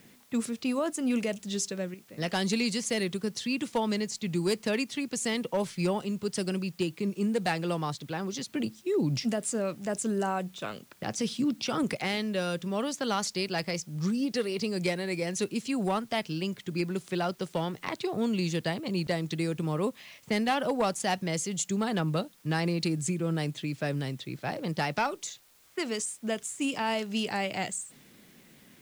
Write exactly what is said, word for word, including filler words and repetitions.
two hundred fifty words and you'll get the gist of everything. Like Anjali just said, it took her three to four minutes to do it. thirty-three percent of your inputs are going to be taken in the Bangalore Master Plan, which is pretty huge. That's a that's a large chunk. That's a huge chunk. And uh, tomorrow is the last date, like I reiterating again and again. So if you want that link to be able to fill out the form at your own leisure time, anytime today or tomorrow, send out a WhatsApp message to my number, nine eight eight zero nine three five nine three five, and type out CIVIS. That's C I V I S.